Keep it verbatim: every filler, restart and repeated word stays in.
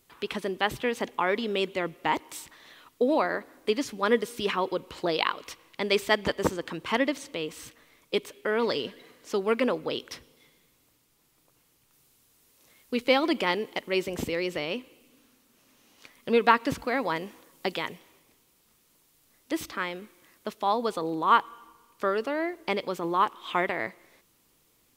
because investors had already made their bets, or they just wanted to see how it would play out. And they said that this is a competitive space, it's early, so we're going to wait. We failed again at raising Series A, and we were back to square one again. This time, the fall was a lot further, and it was a lot harder.